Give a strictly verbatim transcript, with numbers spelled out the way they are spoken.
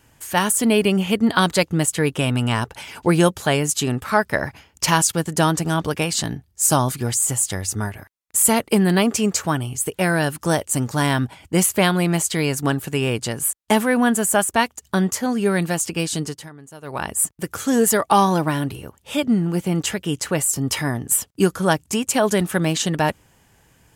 fascinating hidden object mystery gaming app where you'll play as June Parker, tasked with a daunting obligation: solve your sister's murder. Set in the nineteen twenties, the era of glitz and glam, this family mystery is one for the ages. Everyone's a suspect until your investigation determines otherwise. The clues are all around you, hidden within tricky twists and turns. You'll collect detailed information about